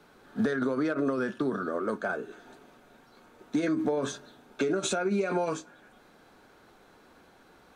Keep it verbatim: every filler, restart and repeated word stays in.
del gobierno de turno local. Tiempos que no sabíamos